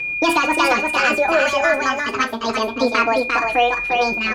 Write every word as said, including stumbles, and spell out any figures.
Yes guys, what's going on? Guys, you're all, you're all well, like, like, agent, please, uh, boys, stop free, free now.